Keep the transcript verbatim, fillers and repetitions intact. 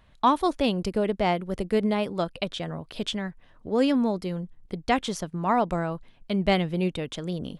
Awful thing to go to bed with a goodnight look at General Kitchener, William Muldoon, the Duchess of Marlborough, and Benvenuto Cellini.